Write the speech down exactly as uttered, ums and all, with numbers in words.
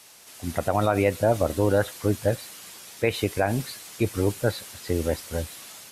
Completaven la dieta verdures, fruites, peix i crancs i productes silvestres.